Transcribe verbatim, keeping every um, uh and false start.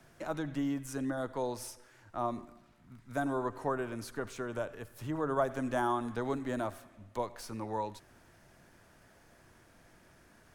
Other deeds and miracles um, then were recorded in Scripture that if he were to write them down, there wouldn't be enough books in the world.